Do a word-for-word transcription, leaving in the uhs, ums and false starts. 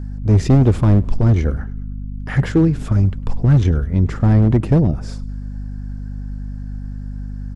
They seem to find pleasure, actually find pleasure in trying to kill us.